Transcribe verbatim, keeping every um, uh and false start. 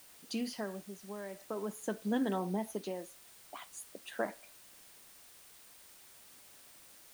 seduce her with his words, but with subliminal messages. That's the trick.